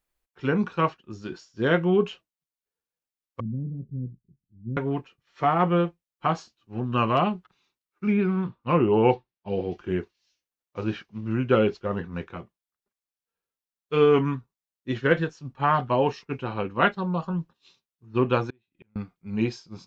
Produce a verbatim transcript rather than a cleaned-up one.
Klemmkraft ist sehr gut. Sehr gut. Farbe passt wunderbar. Fliesen, na ja, auch okay. Also ich will da jetzt gar nicht meckern. Ähm, ich werde jetzt ein paar Bauschritte halt weitermachen, so dass ich im nächsten